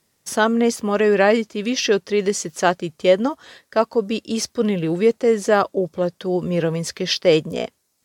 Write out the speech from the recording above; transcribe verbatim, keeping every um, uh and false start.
osamnaest moraju raditi više od trideset sati tjedno kako bi ispunili uvjete za uplatu mirovinske štednje.